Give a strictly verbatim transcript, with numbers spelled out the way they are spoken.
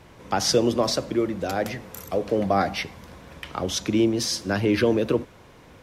Passamos nossa prioridade ao combate aos crimes na região metropolitana.